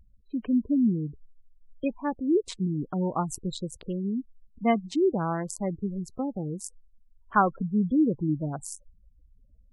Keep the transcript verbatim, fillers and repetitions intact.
She continued, "It hath reached me, O auspicious king, that Judar said to his brothers, 'How could you do with me thus?